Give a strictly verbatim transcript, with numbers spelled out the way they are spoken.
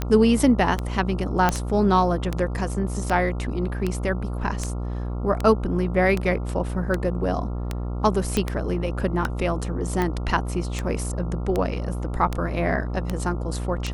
Louise and Beth, having at last full knowledge of their cousin's desire to increase their bequests, were openly very grateful for her goodwill, although secretly they could not fail to resent Patsy's choice of the boy as the proper heir of his uncle's fortune.